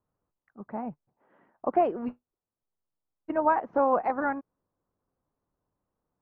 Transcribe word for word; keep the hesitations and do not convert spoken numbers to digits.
Okay. Okay. We, you know what? So everyone